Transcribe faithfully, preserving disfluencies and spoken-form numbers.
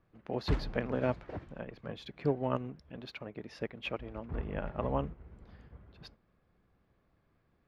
Borsix have been lit up. Uh, he's managed to kill one and just trying to get his second shot in on the uh, other one. Just